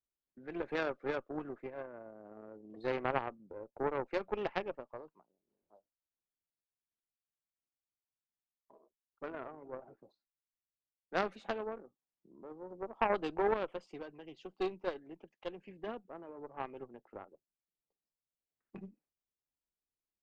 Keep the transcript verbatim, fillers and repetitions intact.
الفيلا فيها فيها بول وفيها زي ملعب كورة وفيها كل حاجة، فخلاص ما أنا آه باروح أفَسّح. لا ما فيش حاجة برّه، ب ب باروح أقعد جوّه أفسّي بقى دماغي. شُفت أنت اللي أنت بتتكلّم فيه في دهب، أنا بقى باروح أعمله هناك في الغردقة.